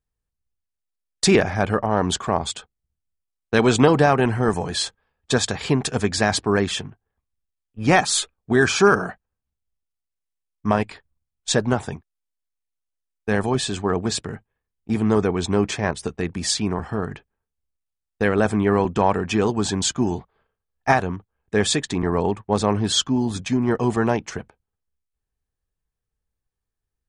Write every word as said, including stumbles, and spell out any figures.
Tia had her arms crossed. There was no doubt in her voice, just a hint of exasperation. "Yes, we're sure." Mike said nothing. Their voices were a whisper, even though there was no chance that they'd be seen or heard. Their eleven-year-old daughter, Jill, was in school. Adam, their sixteen-year-old, was on his school's junior overnight trip.